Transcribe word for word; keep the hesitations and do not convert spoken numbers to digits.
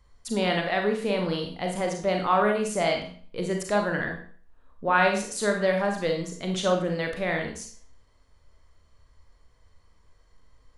man of every family, as has been already said, is its governor. Wives serve their husbands, and children their parents.